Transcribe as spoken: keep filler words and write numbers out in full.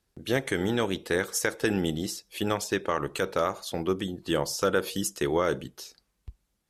Bien que minoritaires, certaines milices, financées par le Qatar, sont d'obédience salafiste et wahhabite.